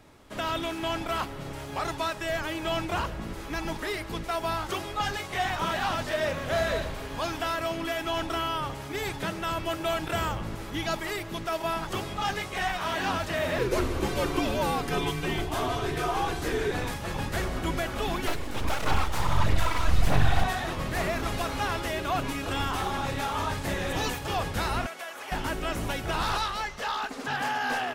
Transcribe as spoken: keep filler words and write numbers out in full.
तालुन्नोंड्रा बर्बादे आइनोंड्रा नन्नु पीकुत्तवा चुम्बलिके आया जेरे मल्दारों लेनोंड्रा नी कन्ना मोंडोंड्रा ಈಗ ಬೀಕುತ್ತವ ಚುಂಬಲಿಕೆ ಆಯಾಜೆ ಒಟ್ಟು ಒಟ್ಟು ಆಗಲುಂದಿ ಆಯಾಜೆ ಬೆಟ್ಟು ಬೆಟ್ಟು ಎತ್ತುತ್ತರ ಆಯಾಜೆ ಬೇರು ಬದಲೇನೋ ನಿರ ಆಯಾಜೆ ಉಸ್ಕೋ ಕಾರಣಕ್ಕೆ ಅಡ್ರೆಸ್ ಐತಾ